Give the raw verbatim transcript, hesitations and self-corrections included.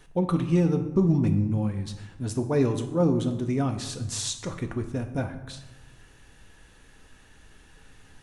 One could hear the booming noise as the whales rose under the ice and struck it with their backs.